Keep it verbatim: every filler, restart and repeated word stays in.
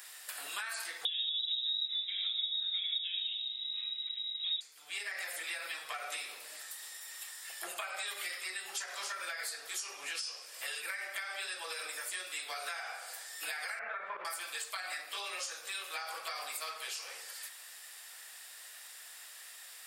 más que si tuviera que afiliarme a un partido, un partido que tiene muchas cosas de las que sentirse orgulloso, el gran cambio de modernización, de igualdad, la gran transformación de España en todos los sentidos la ha protagonizado el P S O E.